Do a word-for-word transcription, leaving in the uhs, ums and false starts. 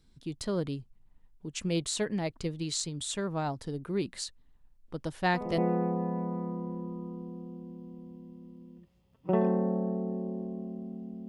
utility, which made certain activities seem servile to the Greeks, but the fact that